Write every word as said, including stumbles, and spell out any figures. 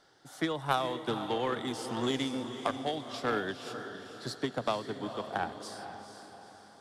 Feel how the Lord is leading our whole church to speak about the book of Acts.